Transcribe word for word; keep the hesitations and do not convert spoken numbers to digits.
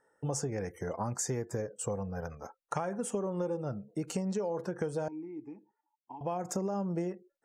olması gerekiyor anksiyete sorunlarında. Kaygı sorunlarının ikinci ortak özelliği de abartılan bir